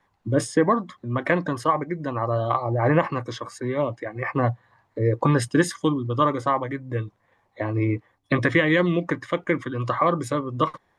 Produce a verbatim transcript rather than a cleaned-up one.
بس برضه المكان كان صعب جدا على على- علينا احنا كشخصيات، يعني احنا آه، كنا ستريسفول بدرجة صعبة جدا. يعني انت في ايام ممكن تفكر في الانتحار بسبب الضغط